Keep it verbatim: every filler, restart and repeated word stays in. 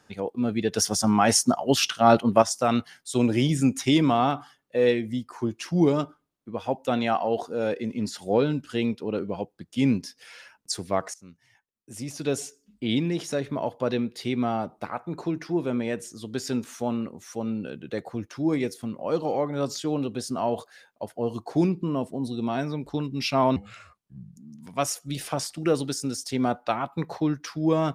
auch immer wieder das, was am meisten ausstrahlt und was dann so ein Riesenthema äh, wie Kultur überhaupt dann ja auch äh, in, ins Rollen bringt oder überhaupt beginnt zu wachsen. Siehst du das ähnlich, sag ich mal, auch bei dem Thema Datenkultur, wenn wir jetzt so ein bisschen von, von der Kultur, jetzt von eurer Organisation, so ein bisschen auch auf eure Kunden, auf unsere gemeinsamen Kunden schauen? Was, wie fasst du da so ein bisschen das Thema Datenkultur